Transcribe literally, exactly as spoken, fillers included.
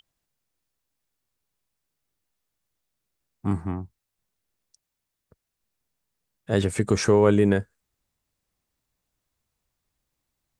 Uhum. É, já fica o show ali, né?